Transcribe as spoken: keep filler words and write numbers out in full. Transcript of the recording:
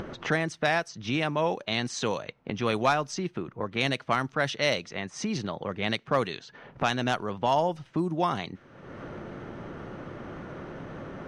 trans fats, G M O, and soy. Enjoy wild seafood, organic farm fresh eggs, and seasonal organic produce. Find them at Revolve Food Wine.